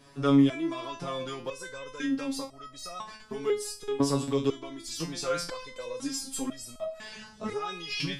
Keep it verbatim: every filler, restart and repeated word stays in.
ადამიანი მაღალ თანამდებობაზე გარდა იმ დამსახურებისა, რომელიც საზოგადოება მისცის, რომ ის არის პახი კალაძის ცოლის ძმა. რა ნიშნით